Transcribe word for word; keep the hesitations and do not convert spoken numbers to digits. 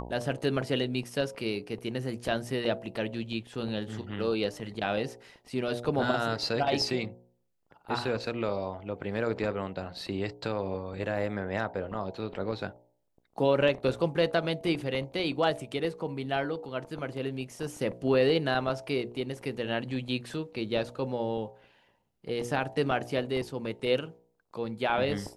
las artes marciales mixtas que, que tienes el chance de aplicar jiu-jitsu en el Ujú. suelo y hacer llaves, sino es como más Ah, sabes que strike. sí. Eso iba a ser lo, lo primero que te iba a preguntar. Si esto era M M A, pero no, esto es otra cosa. Correcto, es completamente diferente. Igual, si quieres combinarlo con artes marciales mixtas, se puede, nada más que tienes que entrenar jiu-jitsu, que ya es como esa arte marcial de someter con Ujú. llaves